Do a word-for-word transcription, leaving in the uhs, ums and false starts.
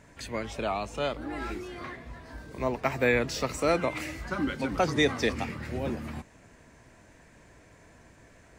كنت باغي نشري عصير ونلقى حدايا هذا الشخص هذا، مابقاش ديال الثقه والله.